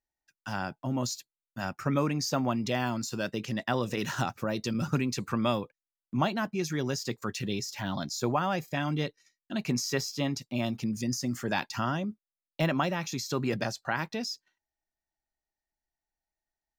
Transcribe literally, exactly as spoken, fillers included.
uh, almost uh, promoting someone down so that they can elevate up, right? Demoting to promote might not be as realistic for today's talent. So while I found it kind of consistent and convincing for that time, and it might actually still be a best practice,